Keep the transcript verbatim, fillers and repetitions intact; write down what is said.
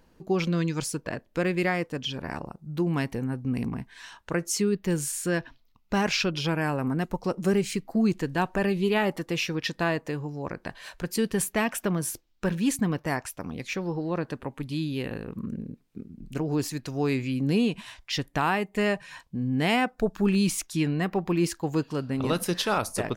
Кожний університет, перевіряйте джерела, думайте над ними, працюйте з першоджерелами, не покла... верифікуйте, да, перевіряйте те, що ви читаєте і говорите. Працюйте з текстами, з первісними текстами. Якщо ви говорите про події Другої світової війни, читайте не популістські, не популістсько викладені. Але це час, це,